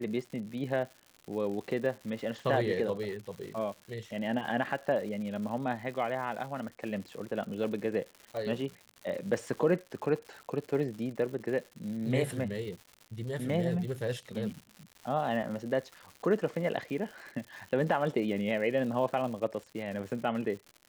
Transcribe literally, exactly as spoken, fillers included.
اللي بيسند بيها و- وكده ماشي. انا شفتها قبل طبيعي كده طبيعي بصراحه. طبيعي اه ماشي. يعني انا انا حتى يعني لما هم هاجوا عليها على القهوه انا ما اتكلمتش، قلت لا مش ضربه جزاء ايوه ماشي. آه، بس كره كره كره توريس دي ضربه جزاء مية في المية. مية في المية دي مية في المية دي مية في المية ما فيهاش كلام. يعني اه انا ما صدقتش كره رافينيا الاخيره. طب انت عملت ايه يعني؟ بعيدا ان هو فعلا غطس فيها يعني، بس انت عملت ايه؟